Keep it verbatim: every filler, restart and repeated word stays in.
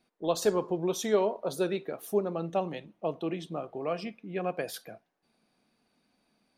La seva població es dedica fonamentalment al turisme ecològic i a la pesca.